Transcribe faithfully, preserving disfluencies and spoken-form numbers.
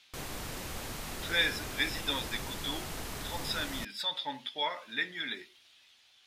treize résidence des Coteaux, trente-cinq mille cent trente-trois Laignelet